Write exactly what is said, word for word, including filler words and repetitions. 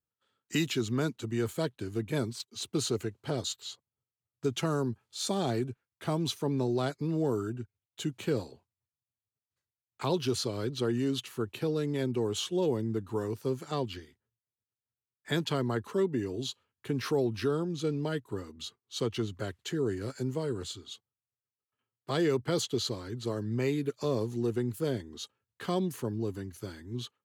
Each is meant to be effective against specific pests. The term "cide" comes from the Latin word to kill. Algicides are used for killing and or slowing the growth of algae. Antimicrobials control germs and microbes, such as bacteria and viruses. Biopesticides are made of living things, come from living things,